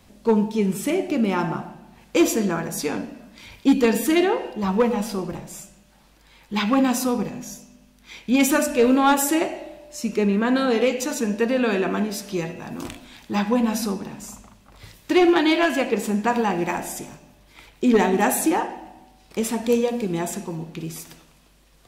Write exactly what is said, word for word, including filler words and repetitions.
con quien sé que me ama. Esa es la oración. Y tercero, las buenas obras. Las buenas obras. Y esas que uno hace sin que mi mano derecha se entere lo de la mano izquierda, ¿no? Las buenas obras. Tres maneras de acrecentar la gracia. Y la gracia es aquella que me hace como Cristo.